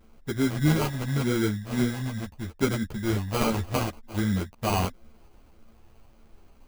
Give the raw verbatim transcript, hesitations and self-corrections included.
It is not the middle of June, which is getting to be a very hot, humid time.